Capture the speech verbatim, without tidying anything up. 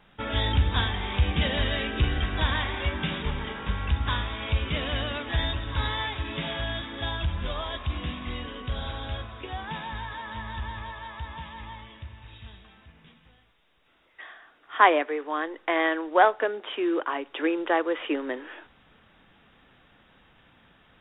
Hi, everyone, and welcome to I Dreamed I Was Human.